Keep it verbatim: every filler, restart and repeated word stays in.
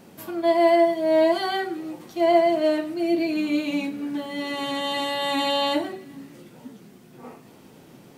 και μυρίμε